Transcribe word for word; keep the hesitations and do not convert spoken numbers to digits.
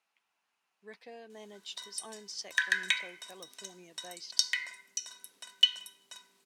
Ricker managed his own Sacramento, California base.